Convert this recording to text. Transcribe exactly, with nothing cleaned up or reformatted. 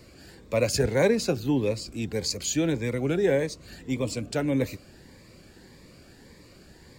para cerrar esas dudas y percepciones de irregularidades y concentrarnos en la gestión.